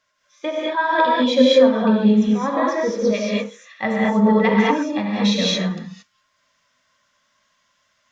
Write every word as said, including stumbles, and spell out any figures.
Sipha initially followed in his father's footsteps as both a blacksmith and fisherman.